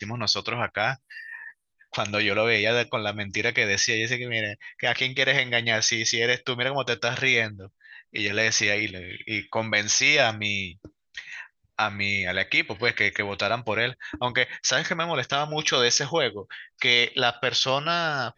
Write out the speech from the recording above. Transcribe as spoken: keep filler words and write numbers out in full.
decimos nosotros acá, cuando yo lo veía de- con la mentira que decía, yo decía que, mire, que a quién quieres engañar, si, si eres tú, mira cómo te estás riendo. Y yo le decía, y, le- y convencía a mi, a mi, al equipo, pues, que, que votaran por él. Aunque, ¿sabes qué me molestaba mucho de ese juego? Que la persona,